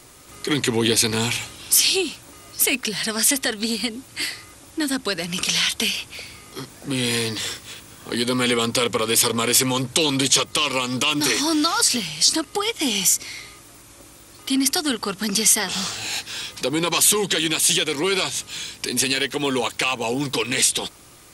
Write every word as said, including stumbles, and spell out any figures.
¿Creen que voy a cenar? Sí, sí, claro, vas a estar bien. Nada puede aniquilarte. Bien. Ayúdame a levantar para desarmar ese montón de chatarra andante. No, no, Slash, no puedes. Tienes todo el cuerpo enyesado. Dame una bazooka y una silla de ruedas. Te enseñaré cómo lo acabo aún con esto.